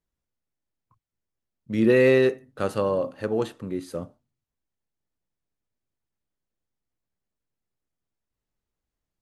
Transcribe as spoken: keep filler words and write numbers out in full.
미래에 가서 해보고 싶은 게 있어.